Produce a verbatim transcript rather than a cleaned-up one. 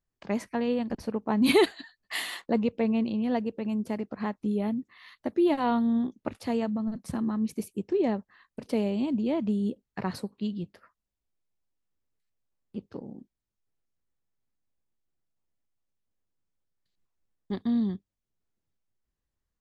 Stres kali ya yang kesurupannya. Lagi pengen ini, lagi pengen cari perhatian. Tapi yang percaya banget sama mistis itu ya percayanya dia dirasuki gitu. Gitu. Mm-mm.